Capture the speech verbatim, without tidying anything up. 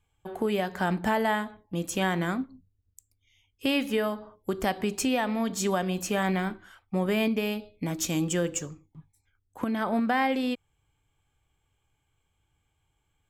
kuu ya Kampala, Mityana. Hivyo utapitia mji wa Mityana, Mubende na Kyenjojo. Kuna umbali